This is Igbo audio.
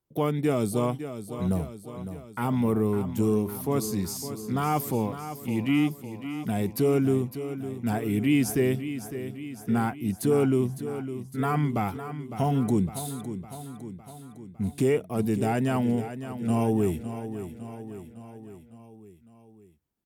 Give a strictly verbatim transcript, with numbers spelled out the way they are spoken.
Akwụkwọ ndị ọzọ nọ a mụrụ Joe Forces n'afọ iri na itoolu na iri ise na itoolu na mba Hungut nke ọdịda anyanwụ Norway.